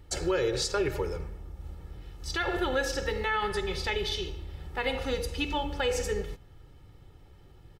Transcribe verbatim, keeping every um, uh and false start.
way to study for them? Start with a list of the nouns in your study sheet. That includes people, places, and